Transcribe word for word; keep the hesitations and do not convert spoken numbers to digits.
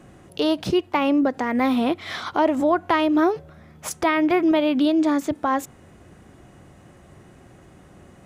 एक ही टाइम बताना है और वो टाइम हम स्टैंडर्ड मेरिडियन जहाँ से पास